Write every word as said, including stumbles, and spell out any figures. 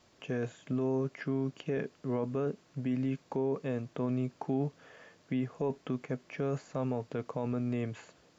as Loh Choo Kiat Robert Billy Koh and Tony Khoo we hope to capture some of the common names